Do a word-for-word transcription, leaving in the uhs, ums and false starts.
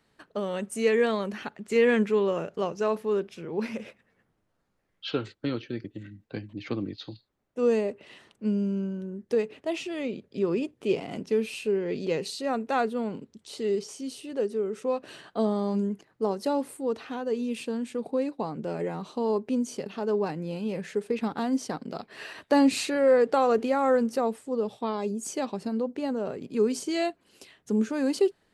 呃，接任了他，接任住了老教父的职位。是很有趣的一个电影，对你说的没错。对，嗯，对，但是有一点就是也是让大众去唏嘘的，就是说，嗯，老教父他的一生是辉煌的，然后并且他的晚年也是非常安详的，但是到了第二任教父的话，一切好像都变得有一些，怎么说，有一些